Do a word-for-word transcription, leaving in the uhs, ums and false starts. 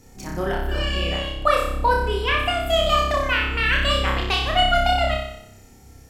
echando la flojera. Pues podrías decirle a tu mamá que el noventa y nueve punto nueve